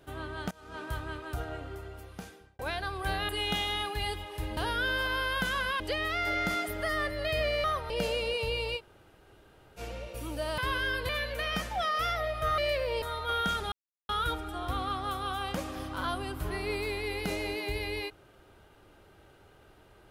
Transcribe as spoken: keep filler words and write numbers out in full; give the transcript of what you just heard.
When I'm ready with our destiny, the in that one of time I will feel.